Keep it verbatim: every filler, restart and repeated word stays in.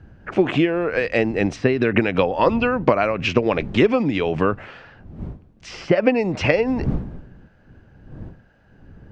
here and, and say they're going to go under, but I don't just don't want to give them the over. seven and ten